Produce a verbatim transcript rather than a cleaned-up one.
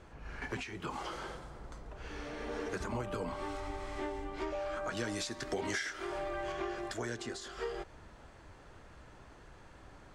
Это чей дом? Это мой дом. А я, если ты помнишь, твой отец.